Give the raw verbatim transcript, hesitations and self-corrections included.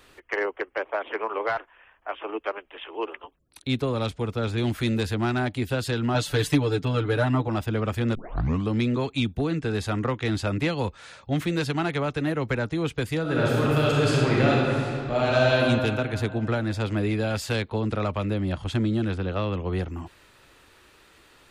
creo que empieza a ser un lugar absolutamente seguro, ¿no? Y todas las puertas de un fin de semana, quizás el más festivo de todo el verano, con la celebración del domingo y Puente de San Roque en Santiago. Un fin de semana que va a tener operativo especial de las fuerzas de seguridad para intentar que se cumplan esas medidas contra la pandemia. José Miñones, delegado del Gobierno.